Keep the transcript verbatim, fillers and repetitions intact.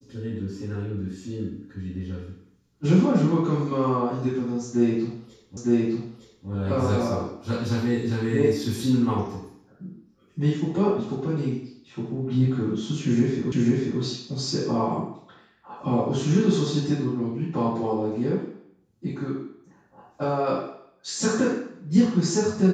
inspiré de scénarios de films que j'ai déjà vus. Je vois, je vois comme euh, Independence Day et tout. Day et tout. Voilà, exactement. Euh, j'avais, j'avais mais, ce film-là en tête. Mais il faut pas, il faut pas les, il faut pas oublier que ce sujet fait, ce sujet fait aussi penser à, à, au sujet de société d'aujourd'hui par rapport à la guerre et que euh, certaines, dire que certaines